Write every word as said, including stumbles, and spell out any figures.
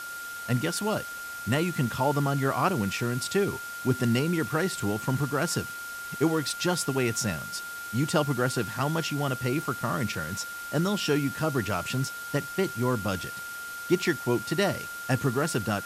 And guess what? Now you can call them on your auto insurance too with the Name Your Price tool from Progressive. It works just the way it sounds. You tell Progressive how much you want to pay for car insurance, and they'll show you coverage options that fit your budget. Get your quote today at progressive dot